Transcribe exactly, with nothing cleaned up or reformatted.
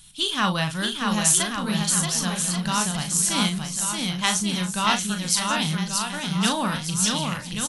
He, however, he, however who has separated himself from God by sin, sin has neither God for his friend, nor is nor